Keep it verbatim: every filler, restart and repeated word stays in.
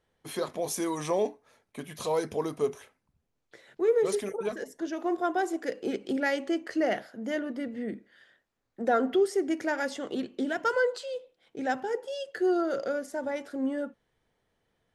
faire penser aux gens que tu travailles pour le peuple. Oui, Tu mais vois ce que je veux justement, dire? ce que je ne comprends pas, c'est qu'il il a été clair dès le début. Dans toutes ses déclarations, il il n'a pas menti. Il n'a pas dit que euh, ça va être mieux